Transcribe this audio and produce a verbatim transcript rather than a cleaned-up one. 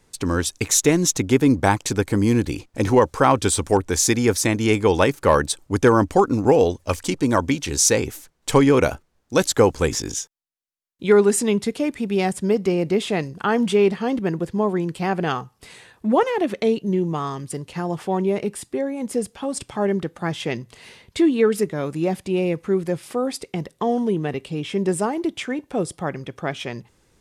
customers extends to giving back to the community and who are proud to support the City of San Diego lifeguards with their important role of keeping our beaches safe. Toyota, let's go places. You're listening to K P B S Midday Edition. I'm Jade Hindman with Maureen Cavanaugh. One out of eight new moms in California experiences postpartum depression. Two years ago, the F D A approved the first and only medication designed to treat postpartum depression.